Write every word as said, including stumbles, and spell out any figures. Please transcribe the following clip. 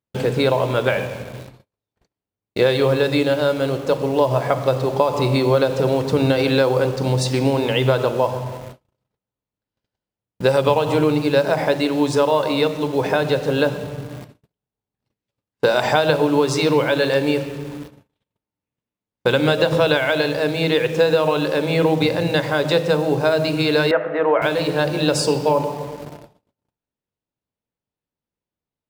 كثيرا. أما بعد، يا أيها الذين آمنوا اتقوا الله حق تقاته ولا تموتن إلا وأنتم مسلمون. عباد الله، ذهب رجل إلى أحد الوزراء يطلب حاجة له، فأحاله الوزير على الأمير. فلما دخل على الأمير اعتذر الأمير بأن حاجته هذه لا يقدر عليها إلا السلطان.